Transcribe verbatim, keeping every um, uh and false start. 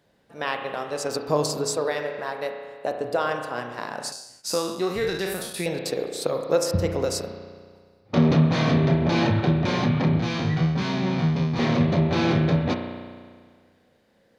magnet on this as opposed to the ceramic magnet that the dime time has. So you'll hear the difference between the two. So let's take a listen.